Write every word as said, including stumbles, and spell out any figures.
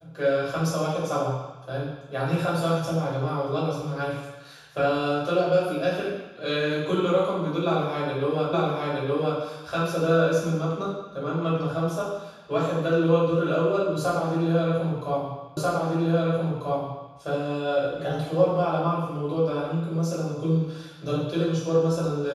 خمسة واحد سبعة، فاهم؟ يعني ايه خمسة واحد سبعة يا جماعة؟ والله العظيم ما عارف. فطلع بقى في الآخر آه، كل رقم بيدل على حاجة، اللي هو خمسة ده اسم المبنى، تمام؟ مبنى خمسة. واحد ده اللي هو الدور الأول، وسبعة دي اللي هي رقم القاعة، وسبعة دي اللي هي رقم القاعة. فكانت حوار بقى على ما أعرف الموضوع ده. يعني ممكن مثلا أكون ضربت لي مشوار مثلا